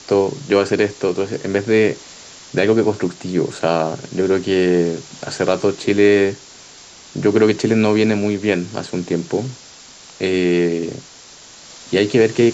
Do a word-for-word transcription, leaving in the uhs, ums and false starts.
yo voy a hacer esto. Entonces, en vez de, de algo que constructivo, o sea, yo creo que hace rato Chile, yo creo que Chile no viene muy bien hace un tiempo. Eh, y hay que ver qué,